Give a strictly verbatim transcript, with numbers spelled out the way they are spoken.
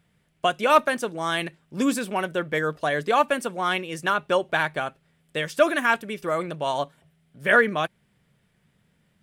But the offensive line loses one of their bigger players. The offensive line is not built back up. They're still going to have to be throwing the ball very much.